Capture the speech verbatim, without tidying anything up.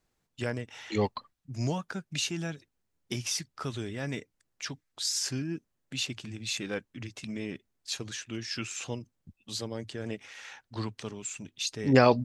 Yani Yok. muhakkak bir şeyler eksik kalıyor. Yani çok sığ bir şekilde bir şeyler üretilmeye çalışılıyor. Şu son zamanki hani gruplar olsun işte. Ya